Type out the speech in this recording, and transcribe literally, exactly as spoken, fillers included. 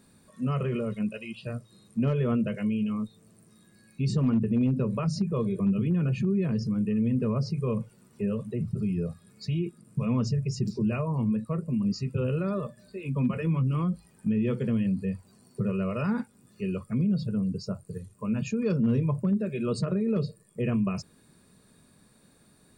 no arregló alcantarilla, no levanta caminos, hizo mantenimiento básico que cuando vino la lluvia, ese mantenimiento básico quedó destruido. ¿Sí? ¿Podemos decir que circulábamos mejor que el municipio del lado? Sí, comparémonos mediocremente. Pero la verdad que los caminos eran un desastre. Con la lluvia nos dimos cuenta que los arreglos eran básicos.